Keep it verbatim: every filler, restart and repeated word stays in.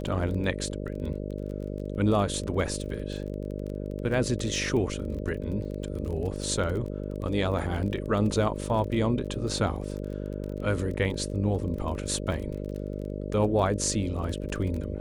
island next to Britain, and lies to the west of it. But as it is shorter than Britain to the north, so, on the other hand, it runs out far beyond it to the south, over against the northern part of Spain, though a wide sea lies between them.